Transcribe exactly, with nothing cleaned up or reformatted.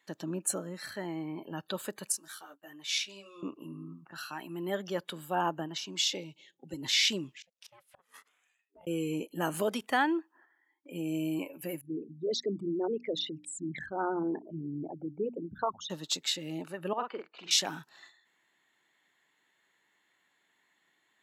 אתה תמיד צריך לעטוף את עצמך באנשים עם, ככה, עם אנרגיה טובה, באנשים ש... או בנשים, לעבוד איתן, ויש גם דינמיקה של צמיחה הדדית. אני בכלל חושבת שכש... ולא רק קלישאה,